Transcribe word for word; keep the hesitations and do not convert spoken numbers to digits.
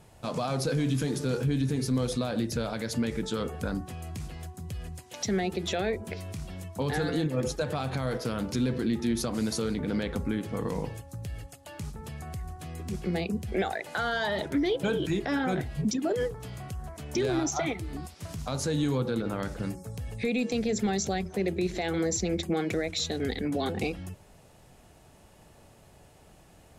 Uh, but I would say, who do you think's the who do you think's the most likely to, I guess, make a joke then? To make a joke, or to um, you know, step out of character and deliberately do something that's only going to make a blooper, or make no, uh, maybe Could be. Uh, Could. Dylan, Dylan yeah, or Sam. I, I'd say you or Dylan, I reckon. Who do you think is most likely to be found listening to One Direction, and why?